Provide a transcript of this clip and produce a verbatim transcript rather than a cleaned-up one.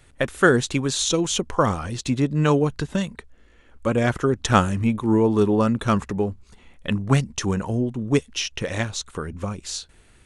At first he was so surprised he didn't know what to think, but after a time he grew a little uncomfortable and went to an old witch to ask for advice.